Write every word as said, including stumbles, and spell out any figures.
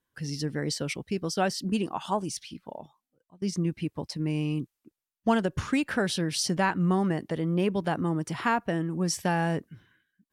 because these are very social people. So I was meeting all these people, all these new people to me. One of the precursors to that moment that enabled that moment to happen was that